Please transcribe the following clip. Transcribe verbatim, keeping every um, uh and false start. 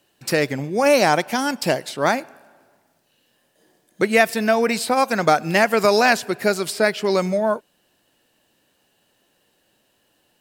taken way out of context, right? But you have to know what he's talking about. Nevertheless, because of sexual immorality,